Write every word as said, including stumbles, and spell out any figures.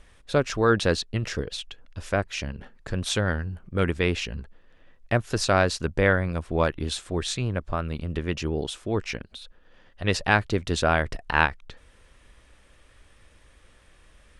Such words as interest, affection, concern, motivation emphasize the bearing of what is foreseen upon the individual's fortunes and his active desire to act.